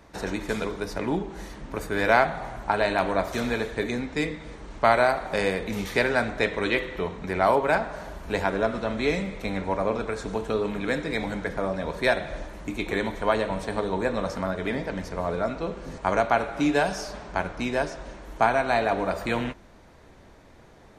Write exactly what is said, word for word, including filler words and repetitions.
El Servicio Andaluz de Salud procederá a la elaboración del expediente para eh, iniciar el anteproyecto de la obra. Les adelanto también que en el borrador de presupuesto de dos mil veinte, que hemos empezado a negociar y que queremos que vaya a Consejo de Gobierno la semana que viene, también se los adelanto, habrá partidas, partidas para la elaboración